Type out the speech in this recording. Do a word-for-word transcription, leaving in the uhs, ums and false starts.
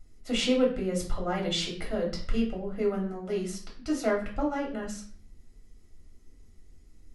So she would be as polite as she could to people who in the least deserved politeness.